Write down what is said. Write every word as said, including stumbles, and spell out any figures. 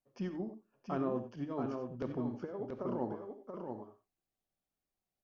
antígou en el triomf de Pompeu a Roma.